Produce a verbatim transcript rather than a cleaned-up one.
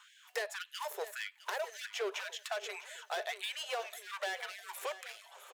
That's an awful thing. I don't want Joe Judge touching uh, any young quarterback in a football.